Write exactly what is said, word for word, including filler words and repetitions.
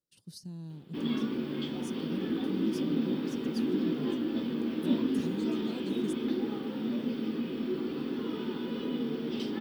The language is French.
Je trouve ça c'est quand même tout le monde s'en rend compte, c'est expliqué en fait.